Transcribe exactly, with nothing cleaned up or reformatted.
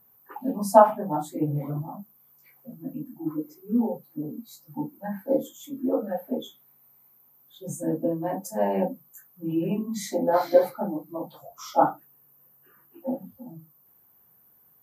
בנוסף למה שאלה אמר, תגובתיות והשתוות נפש או שוויון נפש, שזה באמת מילים שלאו דווקא נותנות תחושה.